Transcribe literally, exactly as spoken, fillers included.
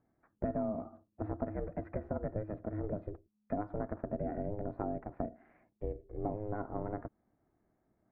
Pero, o sea, por ejemplo, es que es lo que tú dices, por ejemplo, si te vas a una cafetería y alguien que no sabe de café y va una, a una cafetería